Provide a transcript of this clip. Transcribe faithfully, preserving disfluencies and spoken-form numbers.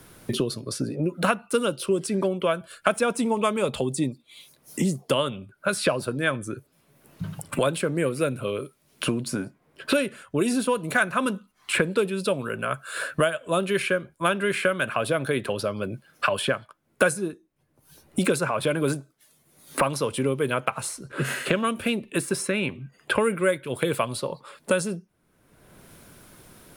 做什么事情。他真的除了进攻端，他只要进攻端没有投进 ，he's done。他小成那样子，完全没有任何阻止。所以我的意思是说，你看他们全队就是这种人啊 ，right？ Landry Shamet，Landry Shamet 好像可以投三分，好像，但是一个是好像，那个是防守绝对会被人家打死。Cameron Payne is the same。Torrey Craig 我可以防守，但是